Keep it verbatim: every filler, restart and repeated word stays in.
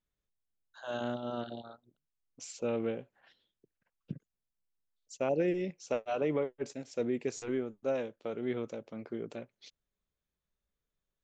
हाँ, सब है। सारे ही सारे ही बर्ड्स हैं, सभी के सभी होता है, पर भी होता है, पंख भी होता है।